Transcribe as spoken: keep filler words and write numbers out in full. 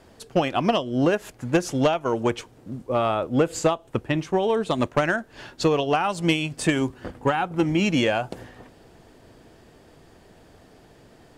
point, I'm going to lift this lever, which uh, lifts up the pinch rollers on the printer, so it allows me to grab the media